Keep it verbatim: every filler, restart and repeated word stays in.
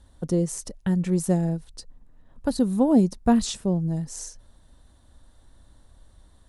modest and reserved, but avoid bashfulness.